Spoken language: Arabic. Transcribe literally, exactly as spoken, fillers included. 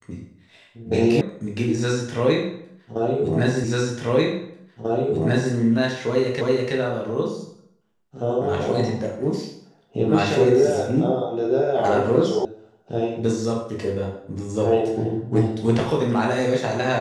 بتجيب مم. بتجيب ازازة رايب، ايوه. وتنزل ازازة رايب، ايوه. وتنزل منها شوية شوية كده على الرز، اه. مع شوية اه. الدقوس، يا ومع باشا، شوية لا ده الزبيب اه لا ده على عارف له الرز. شغل. ايوه. بالظبط كده بالظبط. ايوه. وت... وتاخد المعلقة يا باشا عليها